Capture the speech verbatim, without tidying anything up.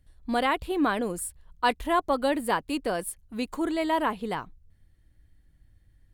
मराठी माणूस अठरा पगड जातीतच विखुरलेला राहिला.